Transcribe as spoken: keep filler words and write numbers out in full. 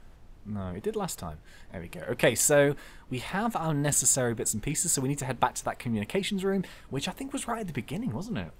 No, it did last time. There we go. Okay, so we have our necessary bits and pieces, so we need to head back to that communications room, which I think was right at the beginning, wasn't it?